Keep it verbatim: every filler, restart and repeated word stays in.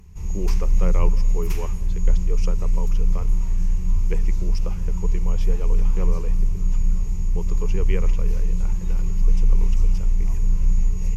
kuusta tai rauduskoivua sekä jossain tapauksessa jotain lehtikuusta ja kotimaisia jaloja, jaloja lehtipuita. Mutta tosiaan vieraslajeja ei enää, enää metsätaloudessa metsään viljellä.